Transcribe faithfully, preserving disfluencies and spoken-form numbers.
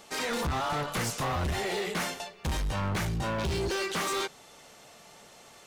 You rock this party.